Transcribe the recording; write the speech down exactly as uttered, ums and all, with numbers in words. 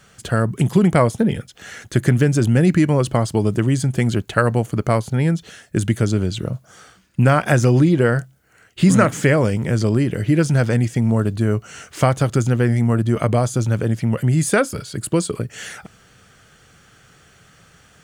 terrible, including Palestinians, to convince as many people as possible that the reason things are terrible for the Palestinians is because of Israel. Not as a leader. He's right. not failing as a leader. He doesn't have anything more to do. Fatah doesn't have anything more to do. Abbas doesn't have anything more. I mean, he says this explicitly.